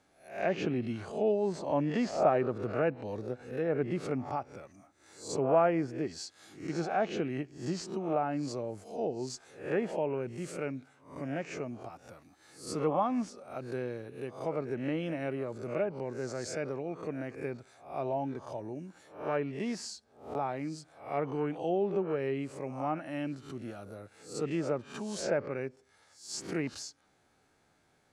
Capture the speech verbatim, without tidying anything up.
actually the holes on this side of the breadboard, they have a different pattern. So why is this? Because actually these two lines of holes, they follow a different connection pattern. So the ones at the, they cover the main area of the breadboard, as I said, are all connected along the column, while these lines are going all the way from one end to the other. So these are two separate strips